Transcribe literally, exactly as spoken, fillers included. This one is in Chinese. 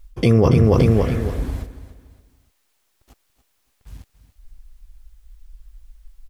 英文，英文，英文，英文。